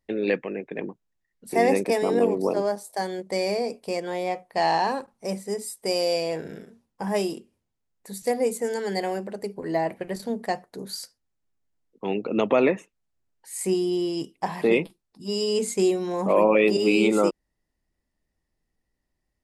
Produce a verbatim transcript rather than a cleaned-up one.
le pone crema. Y Sabes dicen que que a mí está me muy gustó bueno. bastante que no hay acá. Es este, mm, ay, ustedes le dicen de una manera muy particular, pero es un cactus. ¿Con nopales? Sí, ah, Sí. riquísimo, Oh, sí, riquísimo.